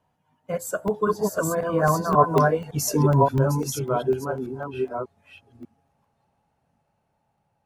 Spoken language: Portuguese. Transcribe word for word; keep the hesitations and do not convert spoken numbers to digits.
Essa oposição é real na obra e se manifesta de várias maneiras.